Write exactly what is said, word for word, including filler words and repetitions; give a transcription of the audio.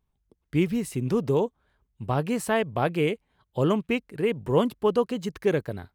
P ᱵᱷᱤ ᱥᱤᱱᱫᱷᱩ ᱫᱚ ᱵᱟᱜᱮ ᱥᱟᱭ ᱵᱟᱜᱮ ᱚᱞᱤᱢᱯᱤᱠ ᱨᱮ ᱵᱨᱳᱧᱡ ᱯᱚᱫᱚᱠ ᱮ ᱡᱤᱛᱠᱟᱹᱨ ᱟᱠᱟᱱᱟ ᱾